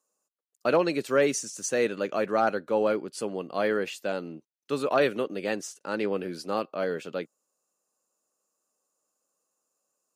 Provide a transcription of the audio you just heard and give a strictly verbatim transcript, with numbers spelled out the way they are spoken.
I don't think it's racist to say that, like, I'd rather go out with someone Irish than... Does I have nothing against anyone who's not Irish. I'd like...